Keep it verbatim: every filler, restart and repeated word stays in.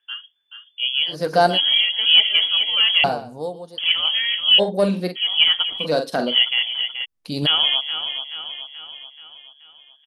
सरकार ने वो मुझे वो मुझे अच्छा लगा कि ना